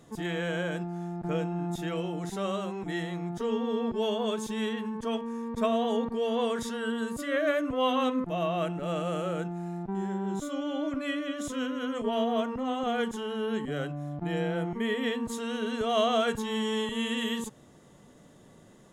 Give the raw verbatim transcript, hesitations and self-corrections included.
间，恳求圣灵住我心中，超过世间万般恩。耶稣，你是万爱之源，怜悯慈爱极